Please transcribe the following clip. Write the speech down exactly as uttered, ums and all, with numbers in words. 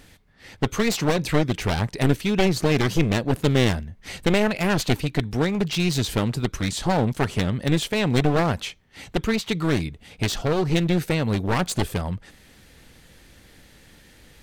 The priest read through the tract, and a few days later he met with the man. The man asked if he could bring the Jesus film to the priest's home for him and his family to watch. The priest agreed. His whole Hindu family watched the film.